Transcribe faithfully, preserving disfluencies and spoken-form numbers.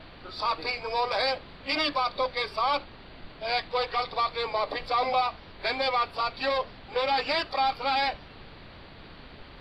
साथी इन्वॉल्व है। इन्हीं बातों के साथ ए, कोई गलत बातें माफी चाहूंगा। धन्यवाद साथियों, मेरा यही प्रार्थना है